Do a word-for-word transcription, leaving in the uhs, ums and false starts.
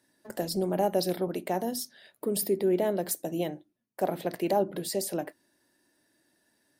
Actes numerades i rubricades constituiran l'expedient, que reflectirà el procés selectiu.